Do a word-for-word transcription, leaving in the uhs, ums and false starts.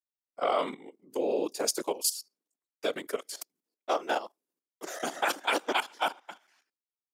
Um, bull testicles that have been cooked. Oh no.